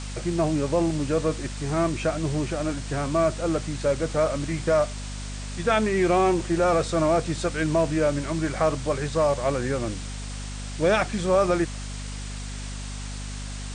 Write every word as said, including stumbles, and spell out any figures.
لكنه يظل مجرد اتهام شأنه شأن الاتهامات التي ساقتها أمريكا بدعم إيران خلال السنوات السبع الماضية من عمر الحرب والحصار على اليمن. ويعكس هذا